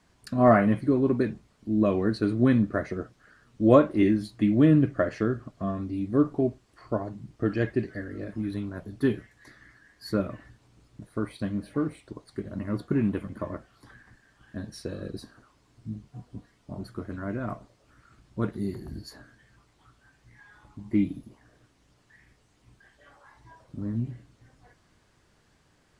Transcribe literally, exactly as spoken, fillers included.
All right, and if you go a little bit lower, it says wind pressure. What is the wind pressure on the vertical pro projected area using method two? So, first things first, let's go down here. Let's put it in a different color. And it says, well, let's go ahead and write it out. What is the wind